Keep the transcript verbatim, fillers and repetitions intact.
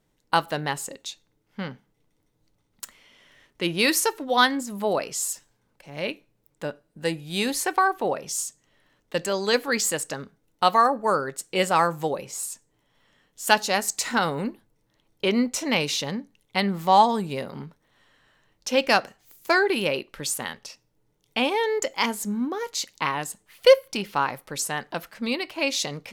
of the message. Hmm. The use of one's voice, okay, the, the use of our voice, the delivery system of our words is our voice, such as tone, intonation, and volume, take up thirty-eight percent, and as much as fifty-five percent of communication